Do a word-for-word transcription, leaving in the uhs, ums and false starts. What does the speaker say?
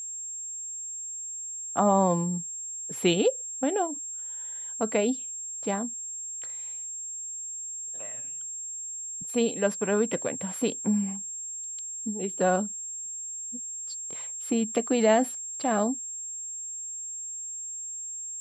Um, sí, bueno, ok, ya. Sí, los pruebo y te cuento. Sí. Mm, listo. Sí, te cuidas. Chao.